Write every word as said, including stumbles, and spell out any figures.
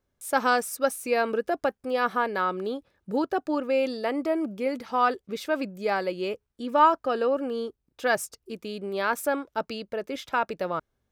सः स्वस्य मृतपत्न्याः नाम्नि भूतपूर्वे लण्डन् गिल्ड्हाल् विश्वविद्यालये इवा कोलोर्नी ट्रस्ट् इति न्यासम् अपि प्रतिष्ठापितवान्।